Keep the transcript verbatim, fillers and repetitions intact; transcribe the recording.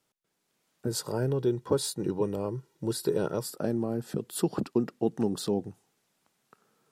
Als Rainer den Posten übernahm, musste er erst einmal für Zucht und Ordnung sorgen.